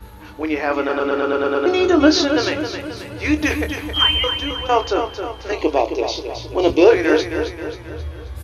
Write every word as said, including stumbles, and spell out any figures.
when you have an... You need to listen to me. You do. You do well to think about this. When a billionaire